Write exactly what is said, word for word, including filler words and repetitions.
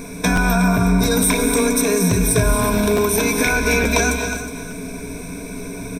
Eu sunt tot ce zipsea, muzica din viață.